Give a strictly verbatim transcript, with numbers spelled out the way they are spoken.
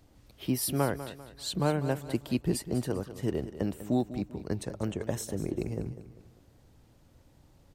He's smart, smart enough to keep his intellect hidden and fool people into underestimating him.